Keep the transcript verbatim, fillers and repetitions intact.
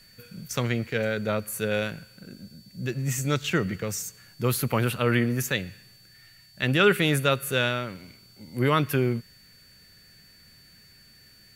something uh, that uh, th this is not true, because those two pointers are really the same. And the other thing is that uh, we want to